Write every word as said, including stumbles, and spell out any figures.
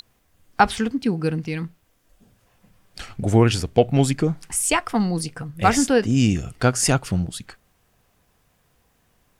Абсолютно ти го гарантирам. Говориш за поп музика? Всякаква музика. Важното е... Е, как всякаква музика?